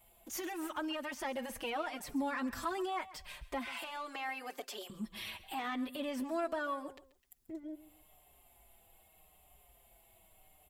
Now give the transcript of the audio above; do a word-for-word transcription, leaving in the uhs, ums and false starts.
Sort of on the other side of the scale, it's more, I'm calling it the Hail Mary with the team. And it is more about